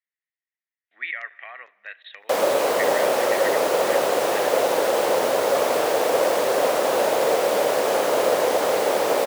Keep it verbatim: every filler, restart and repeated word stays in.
We are part of that soul.